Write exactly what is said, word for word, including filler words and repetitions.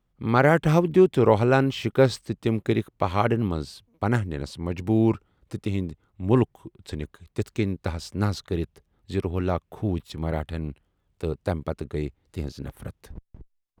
مراٹھاہو دِیُت روہِلاہن شِکست تہٕ تِم کٔرِکھ پہاڑن منٛز پناہ نِنس مجبوٗر تہٕ تِہُنٛد مُلک ژھُنِکھ تِتھٕ کٔنۍ تحس نحس کٔرِتھ زِ روہِلا کھوٗژۍ مراٹھاہن تہٕ تمہِ پتہٕ گیہ تِہٕنٛز نفرت۔